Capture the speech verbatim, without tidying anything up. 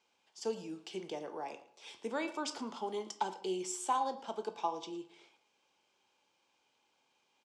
so you can get it right. The very first component of a solid public apology